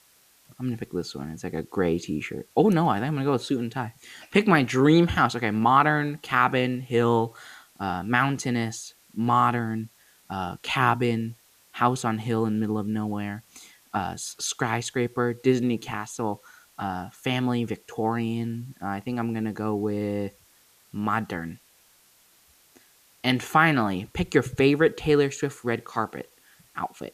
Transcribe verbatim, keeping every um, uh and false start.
I'm gonna pick this one. It's like a gray t-shirt. Oh no, I think I'm gonna go with suit and tie. Pick my dream house. Okay, modern, cabin, hill, uh, mountainous, modern, uh, cabin, house on hill in the middle of nowhere, uh, skyscraper, Disney castle, uh, family, Victorian. Uh, I think I'm gonna go with modern. And finally, pick your favorite Taylor Swift red carpet outfit.